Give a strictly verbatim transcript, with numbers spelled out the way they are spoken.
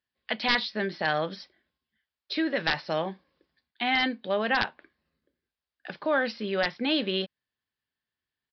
attach themselves to the vessel and blow it up. Of course, the U S Navy